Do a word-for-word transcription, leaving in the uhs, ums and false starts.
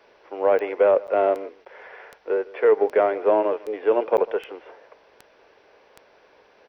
from writing about um, the terrible goings-on of New Zealand politicians.